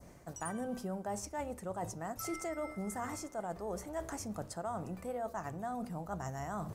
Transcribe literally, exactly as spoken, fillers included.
많은 비용과 시간이 들어가지만 실제로 공사하시더라도 생각하신 것처럼 인테리어가 안 나온 경우가 많아요.